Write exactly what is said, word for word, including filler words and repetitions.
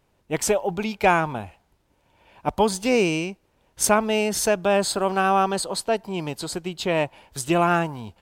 jak se oblíkáme. A později sami sebe srovnáváme s ostatními, co se týče vzdělání,